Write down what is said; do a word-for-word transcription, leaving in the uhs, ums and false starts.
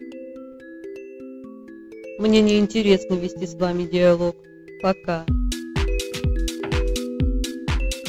Мне не интересно вести с вами диалог. Пока.